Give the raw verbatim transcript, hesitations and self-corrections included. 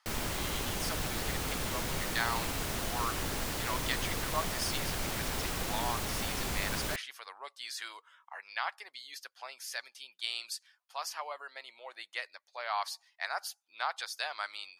you need someone who's going to pick you up when you're down, or, you know, get you throughout the season, because it's a long season, man, especially for the rookies who are not going to be used to playing seventeen games, plus however many more they get in the playoffs. And that's not just them. I mean,